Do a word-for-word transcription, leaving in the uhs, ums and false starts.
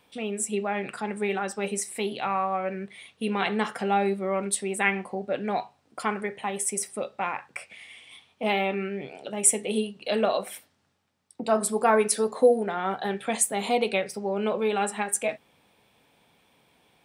means he won't kind of realise where his feet are, and he might knuckle over onto his ankle but not kind of replace his foot back. Um, they said that he a lot of dogs will go into a corner and press their head against the wall and not realise how to get